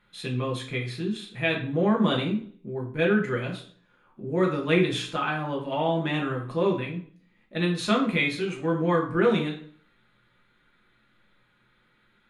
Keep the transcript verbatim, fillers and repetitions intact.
in most cases, had more money, were better dressed, wore the latest style of all manner of clothing, and in some cases were more brilliant